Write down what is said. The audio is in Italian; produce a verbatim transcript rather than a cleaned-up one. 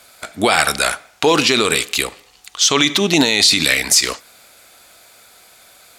Guarda, porge l'orecchio. Solitudine e silenzio.